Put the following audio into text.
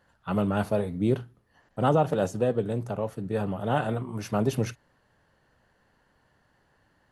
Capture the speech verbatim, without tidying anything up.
عمل معايا فرق كبير. فانا عايز اعرف الاسباب اللي انت رافض بيها الم... انا انا مش ما عنديش مشكله.